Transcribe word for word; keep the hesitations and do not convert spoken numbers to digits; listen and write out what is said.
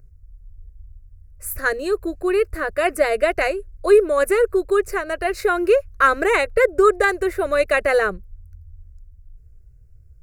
স্থানীয় কুকুরের থাকার জায়গাটায় ওই মজার কুকুরছানাটার সঙ্গে আমরা একটা দুর্দান্ত সময় কাটালাম।